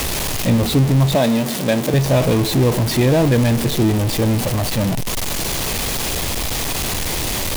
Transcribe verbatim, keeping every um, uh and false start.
En los últimos años, la empresa ha reducido considerablemente su dimensión internacional.